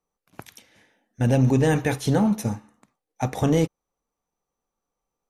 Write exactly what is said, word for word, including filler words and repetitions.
Madame Gaudin impertinente ? Apprenez